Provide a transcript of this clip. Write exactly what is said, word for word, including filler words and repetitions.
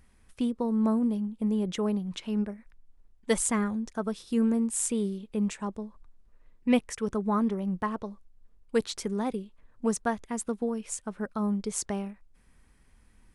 feeble moaning in the adjoining chamber, the sound of a human sea in trouble, mixed with a wandering babble, which to Letty was but as the voice of her own despair.